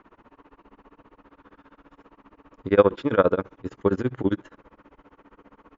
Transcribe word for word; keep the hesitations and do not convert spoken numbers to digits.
Я очень рада. Используй пульт.